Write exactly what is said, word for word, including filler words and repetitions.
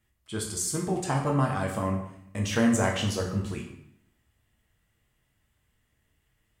Just a simple tap on my iPhone and transactions are complete.